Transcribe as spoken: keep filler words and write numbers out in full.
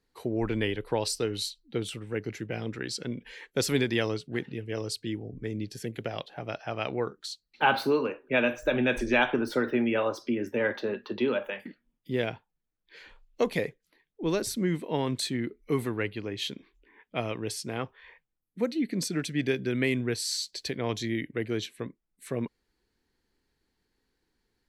coordinate across those those sort of regulatory boundaries, and that's something that the L S, the L S B will may need to think about how that how that works. Absolutely, yeah. That's I mean that's exactly the sort of thing the L S B is there to to do, I think. Yeah. Okay. Well, let's move on to overregulation uh, risks now. What do you consider to be the, the main risks to technology regulation from from?